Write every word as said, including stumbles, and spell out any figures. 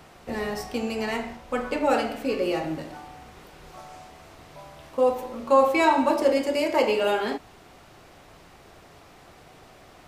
Skin ഇങ്ങനെ പൊട്ടി പോലെ എനിക്ക് ഫീൽ ചെയ്യാറുണ്ട്. കോഫി കോഫി ആകുമ്പോൾ ചെറിയ ചെറിയ തരികളാണ്.